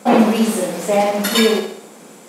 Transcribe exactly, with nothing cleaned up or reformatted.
same reasons and feel